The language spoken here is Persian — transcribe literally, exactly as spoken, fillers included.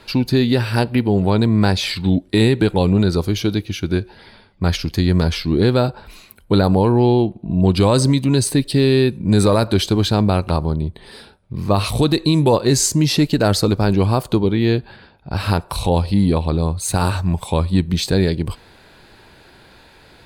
مشروطه یه حقی به عنوان مشروعه به قانون اضافه شده که شده مشروطه یه مشروعه و علما رو مجاز میدونسته که نظارت داشته باشن بر قوانین و خود این باعث میشه که در سال پنجاه و هفت دوباره یه حق خواهی یا حالا سهم خواهی بیشتری اگه بخ...